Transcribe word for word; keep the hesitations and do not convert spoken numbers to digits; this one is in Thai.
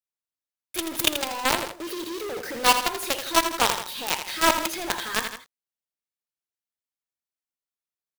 จริงๆแล้ววิธีที่ถูกคือน็อตต้องเช็คห้องก่อนแขกเข้าไม่ใช่เหรอคะ